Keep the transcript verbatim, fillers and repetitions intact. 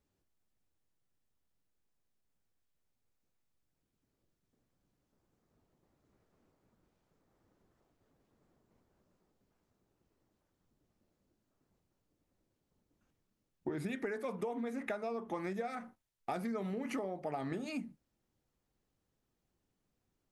Pues sí, pero estos dos meses que han dado con ella han sido mucho para mí.